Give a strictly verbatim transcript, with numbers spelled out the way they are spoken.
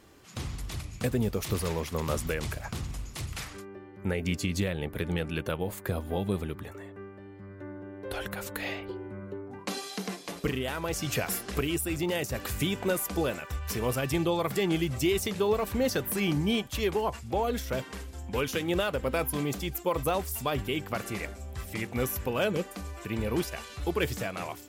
Это не то, что заложено у нас в ДНК. Найдите идеальный предмет для того, в кого вы влюблены. Только в Кэй. Прямо сейчас присоединяйся к Fitness Planet. Всего за один доллар в день или десять долларов в месяц и ничего больше. Больше не надо пытаться уместить спортзал в своей квартире. Fitness Planet. Тренируйся у профессионалов.